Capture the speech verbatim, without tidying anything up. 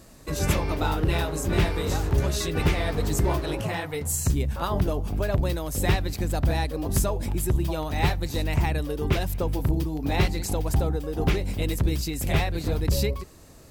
Talk about now is marriage. Pushing the carriage and sparkling carrots. Yeah, I don't know, but I went on savage cause I bag them up so easily on average. And I had a little leftover voodoo magic, so I stirred a little bit and this bitch is cabbage. Yo, the chick